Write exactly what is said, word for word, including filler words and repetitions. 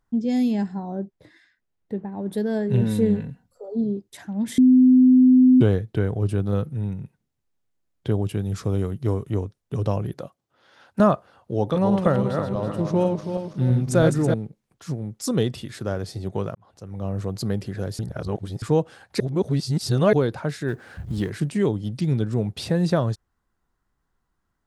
空间也好，对吧？我觉得也是嗯，可以尝试。对对，我觉得，嗯，对，我觉得你说的有有有有道理的。那我刚刚突然有想到，就是说，嗯，在这种这种自媒体时代的信息过载嘛，咱们刚刚说自媒体时代信息来做互信息，说这个没有互信息呢，会它是也是具有一定的这种偏向